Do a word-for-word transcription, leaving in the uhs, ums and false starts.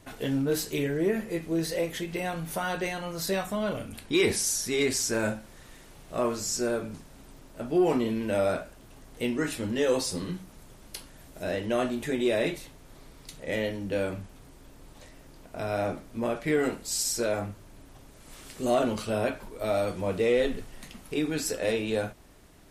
in this area, it was actually down far down on the South Island. Yes, yes. Uh, I was um, born in uh, in Richmond, Nelson, uh, in nineteen twenty-eight, and um, uh, my parents, uh, Lionel Clark, uh, my dad, he was a uh,